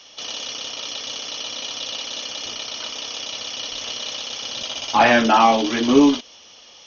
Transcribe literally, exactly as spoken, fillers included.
I have now removed